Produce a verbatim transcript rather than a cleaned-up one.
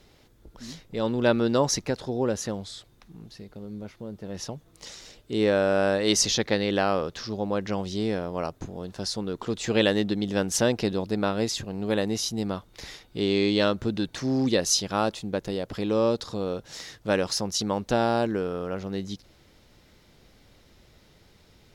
Et en nous l'amenant, c'est quatre euros la séance. C'est quand même vachement intéressant. Et, euh, et c'est chaque année là, euh, toujours au mois de janvier, euh, voilà, pour une façon de clôturer l'année deux mille vingt-cinq et de redémarrer sur une nouvelle année cinéma. Et il y a un peu de tout, il y a Sirat, une bataille après l'autre, euh, valeurs sentimentales, euh, là j'en ai dit